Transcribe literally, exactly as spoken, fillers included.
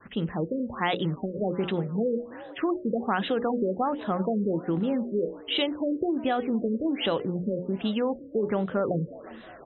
品牌动态引发外界瞩目。出席的华硕中国高层更给足面子，宣称对标竞争对手英特尔 C P U 为中科冷。